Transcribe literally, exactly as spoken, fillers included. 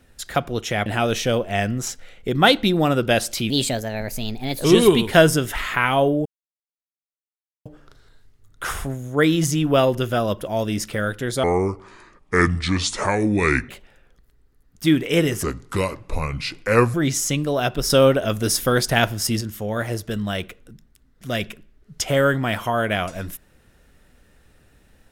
couple of chapters and how the show ends, it might be one of the best T V shows I've ever seen. And it's just Ooh. because of how crazy well developed all these characters are. And just how, like, dude, it is a gut punch. Every single episode of this first half of season four has been like, like tearing my heart out and